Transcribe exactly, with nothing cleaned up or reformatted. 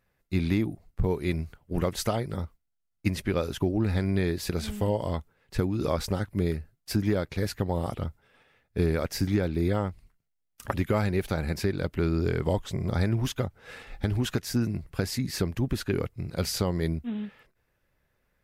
elev på en Rudolf Steiner-inspireret skole. Han øh, sætter sig mm. for at tage ud og snakke med tidligere klassekammerater øh, og tidligere lærere. Og det gør han efter, at han selv er blevet øh, voksen. Og han husker, han husker tiden præcis som du beskriver den. Altså som en, mm.